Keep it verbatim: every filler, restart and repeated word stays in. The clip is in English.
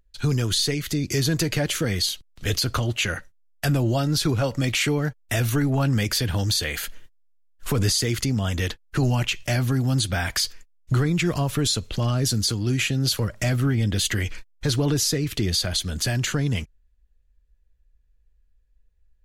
who know safety isn't a catchphrase, it's a culture. And the ones who help make sure everyone makes it home safe. For the safety-minded who watch everyone's backs, Grainger offers supplies and solutions for every industry, as well as safety assessments and training.